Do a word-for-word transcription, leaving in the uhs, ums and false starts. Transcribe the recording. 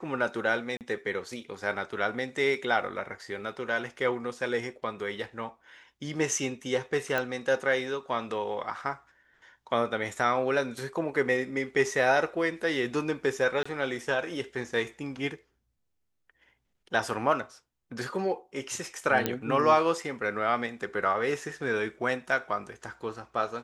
como naturalmente, pero sí, o sea, naturalmente, claro, la reacción natural es que uno se aleje cuando ellas no. Y me sentía especialmente atraído cuando, ajá, cuando también estaban volando. Entonces como que me, me empecé a dar cuenta y es donde empecé a racionalizar y empecé a distinguir las hormonas. Entonces como es extraño, no lo Mm, hago siempre nuevamente, pero a veces me doy cuenta cuando estas cosas pasan